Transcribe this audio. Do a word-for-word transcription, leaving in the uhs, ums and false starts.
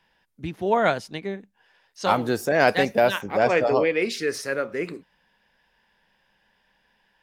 before us, nigga. So I'm just saying, I think that's, that's, the, that's I like the, the way they should set up. They can